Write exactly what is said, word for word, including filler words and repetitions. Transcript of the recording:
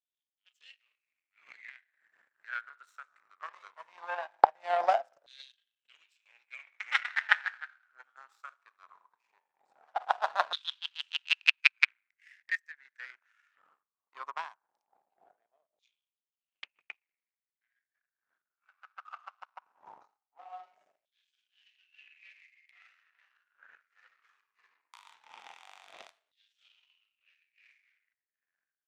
That's it? Oh, yeah. Yeah, another second. How many, how many, uh, how many are left? Uh, no, it's all gone. One more second, then I'll It's to be paid. You're the man.